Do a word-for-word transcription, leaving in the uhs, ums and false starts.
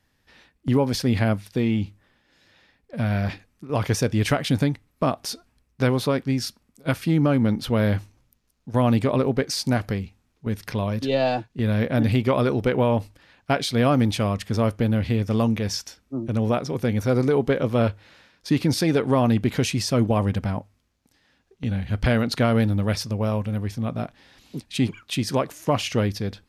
You obviously have the, uh, like I said, the attraction thing, but there was like these, a few moments where Rani got a little bit snappy with Clyde. Yeah. You know, and he got a little bit, well, actually I'm in charge because I've been here the longest mm. and all that sort of thing. It's had a little bit of a, so you can see that Rani, because she's so worried about, you know, her parents going and the rest of the world and everything like that, she she's like frustrated